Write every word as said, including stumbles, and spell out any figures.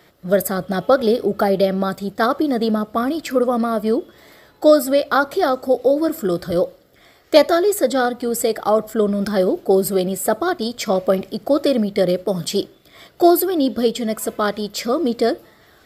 વરસાદના પગલે ઉકાઈ ડેમમાંથી તાપી નદીમાં પાણી છોડવામાં આવ્યું. કોઝવે આખે આખો ઓવરફ્લો થયો. તેતાલીસ હજાર ક્યુસેક આઉટફ્લો નોંધાયો. કોઝવેની સપાટી છ પોઈન્ટ ઇકોતેર મીટરે પહોંચી. કોઝવેની ભયજનક સપાટી છ મીટર.